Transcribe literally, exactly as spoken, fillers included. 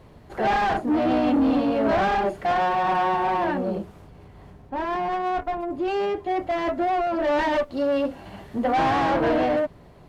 С красными волосками. А бандиты-то дураки, два вы